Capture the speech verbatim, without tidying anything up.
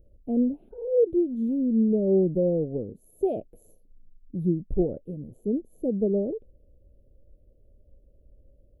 And how did you know there were six, you poor innocent? Said the Lord.